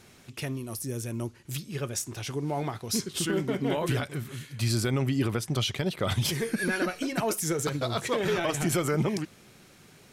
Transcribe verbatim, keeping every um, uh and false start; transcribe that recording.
Die kennen ihn aus dieser Sendung wie ihre Westentasche. Guten Morgen, Markus. Schönen guten Morgen. Ja, diese Sendung wie ihre Westentasche kenne ich gar nicht. Nein, aber ihn aus dieser Sendung. Ach so, ja, aus ja. dieser Sendung.